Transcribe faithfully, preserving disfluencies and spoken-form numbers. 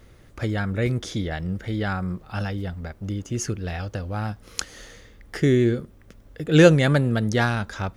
พยายามเร่งเขียนพยายามอะไรอย่างแบบดีที่สุดแล้วแต่ว่าคือเรื่องนี้มันมันยากครับ